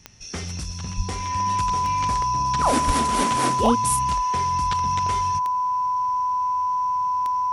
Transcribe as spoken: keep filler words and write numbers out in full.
Eits.